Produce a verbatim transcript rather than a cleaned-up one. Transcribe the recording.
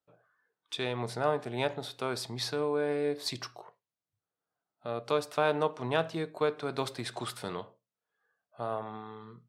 че емоционална интелигентност в този смисъл е всичко. А, тоест това е едно понятие, което е доста изкуствено. Ам,